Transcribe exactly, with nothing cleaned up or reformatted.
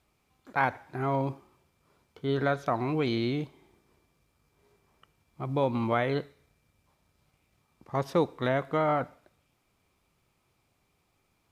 ตัดเอาทีละสองหวีมาบ่มไว้พอสุกแล้วก็